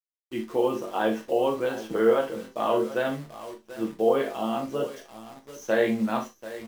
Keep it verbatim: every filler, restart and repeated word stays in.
because I've always heard about them. The boy answered, saying nothing.